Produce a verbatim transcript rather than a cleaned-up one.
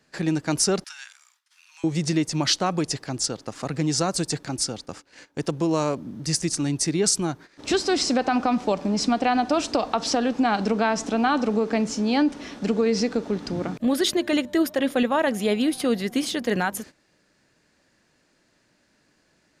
Ехали на концерт, мы увидели эти масштабы этих концертов, организацию этих концертов. Это было действительно интересно. Чувствуешь себя там комфортно, несмотря на то, что абсолютно другая страна, другой континент, другой язык и культура. Музичний колектив «Старий фольварок» з'явився у дві тисячі тринадцятому.